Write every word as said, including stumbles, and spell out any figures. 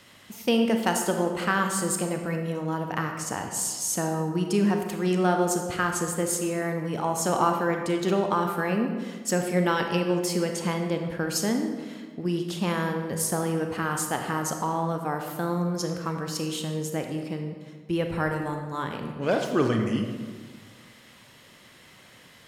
I think a festival pass is going to bring you a lot of access. So we do have three levels of passes this year, and we also offer a digital offering. So if you're not able to attend in person, we can sell you a pass that has all of our films and conversations that you can be a part of online. Well, that's really neat.